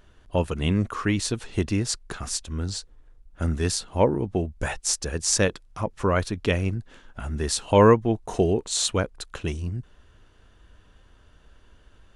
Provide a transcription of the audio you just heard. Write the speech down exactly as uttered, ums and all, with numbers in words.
of an increase of hideous customers, and this horrible bedstead set upright again, and this horrible court swept clean?